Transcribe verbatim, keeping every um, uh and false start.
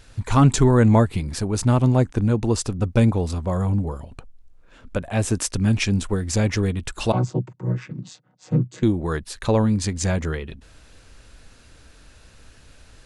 Contour and markings, it was not unlike the noblest of the Bengals of our own world. But as its dimensions were exaggerated to colossal proportions, so too were its colorings exaggerated.